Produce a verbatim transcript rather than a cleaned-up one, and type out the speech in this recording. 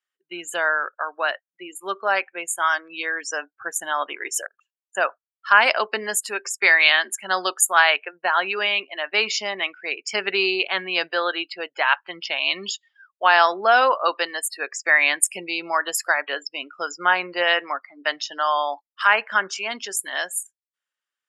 these are, are what these look like based on years of personality research. So high openness to experience kind of looks like valuing innovation and creativity and the ability to adapt and change, while low openness to experience can be more described as being closed-minded, more conventional. High conscientiousness